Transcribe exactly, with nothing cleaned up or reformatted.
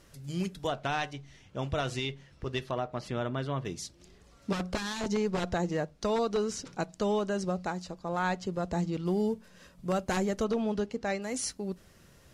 Muito boa tarde, é um prazer poder falar com a senhora mais uma vez. Boa tarde, boa tarde a todos, a todas, boa tarde Chocolate, boa tarde Lu, boa tarde a todo mundo que está aí na escuta.